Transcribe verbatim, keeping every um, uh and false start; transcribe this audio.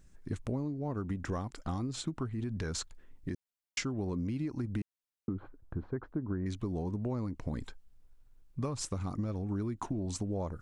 If boiling water be dropped on the superheated disc, its temperature will immediately be reduced to six degrees below the boiling point. Thus, the hot metal really cools the water.